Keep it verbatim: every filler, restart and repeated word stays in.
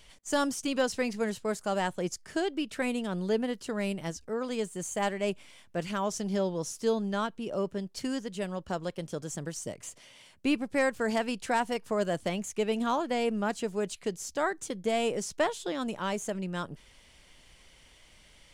Some Steamboat Springs Winter Sports Club athletes could be training on limited terrain as early as this Saturday, but Howelson Hill will still not be open to the general public until December sixth. Be prepared for heavy traffic for the Thanksgiving holiday, much of which could start today, especially on the I seventy mountain.